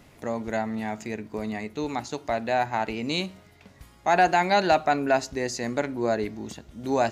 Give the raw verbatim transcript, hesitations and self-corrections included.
programnya Virgo-nya itu masuk pada hari ini pada tanggal delapan belas Desember dua ribu dua puluh